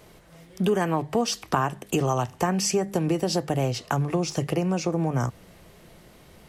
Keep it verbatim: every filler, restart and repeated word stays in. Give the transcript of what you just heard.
Durant el postpart i la lactància també desapareix amb l'ús de cremes hormonals.